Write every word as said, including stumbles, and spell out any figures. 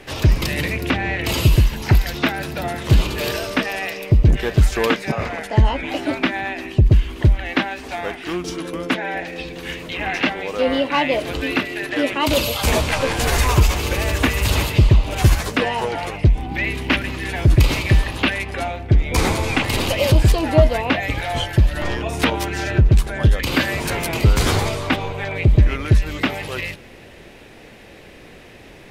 Get the sword top. What the heck? Like Gucci, bro. Dude, he had it. He had it before. Yeah. It was so good, right?